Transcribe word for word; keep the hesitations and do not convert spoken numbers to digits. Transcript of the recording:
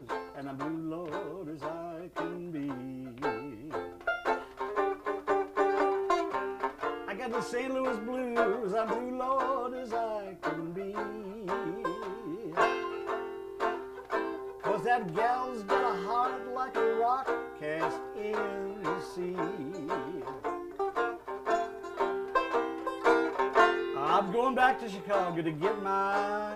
and a blue Lord as I can be. I got the Saint Louis blues, I'm blue Lord as I can be. Cause that gal's got a heart like a rock cast in the sea. I'm going back to Chicago to get my